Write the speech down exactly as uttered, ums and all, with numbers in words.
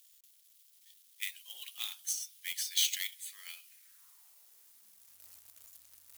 An old ox makes a straight furrow.